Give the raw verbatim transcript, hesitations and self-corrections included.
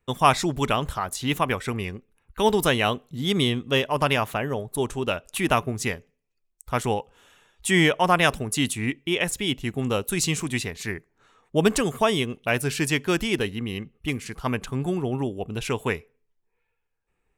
文化事务部长塔奇发表声明，高度赞扬移民为澳大利亚繁荣做出的巨大贡献。他说，据澳大利亚统计局 A S B 提供的最新数据显示，我们正欢迎来自世界各地的移民，并使他们成功融入我们的社会。